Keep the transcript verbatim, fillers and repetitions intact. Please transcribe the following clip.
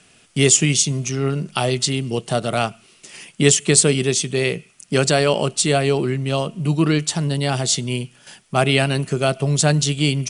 예수이신 줄은 알지 못하더라. 예수께서 이르시되 여자여 어찌하여 울며 누구를 찾느냐 하시니 마리아는 그가 동산지기인